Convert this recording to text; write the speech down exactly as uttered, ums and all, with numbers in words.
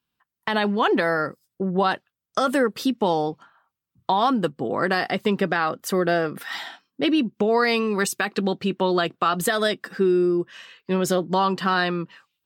And I wonder what other people on the board, I, I think about sort of maybe boring, respectable people like Bob Zoellick, who, you know, was a longtime